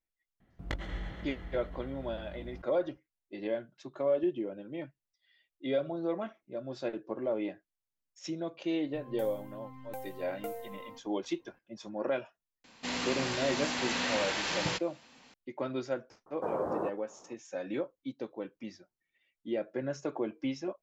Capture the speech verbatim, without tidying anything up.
Y iba con mi mamá en el caballo. Ella iba en su caballo y yo iba en el mío. Íbamos normal, íbamos a ir por la vía. Sino que ella llevaba una botella en, en, en su bolsito, en su morral. Pero en una de ellas el caballo saltó. Y cuando saltó, la botella de agua se salió y tocó el piso. Y apenas tocó el piso,